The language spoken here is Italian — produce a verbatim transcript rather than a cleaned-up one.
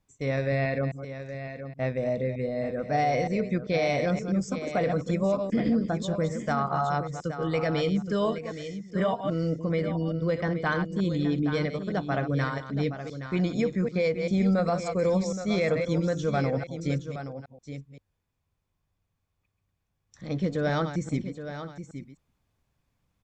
Sì, è vero, sì, è vero, è vero, è vero. Beh, io più che, non so, non so per quale motivo faccio questa- questo collegamento, però mh, come mh, due cantanti li- mi viene proprio da paragonarli. Quindi io più che team Vasco Rossi ero team Giovanotti. Anche Giovanotti sì.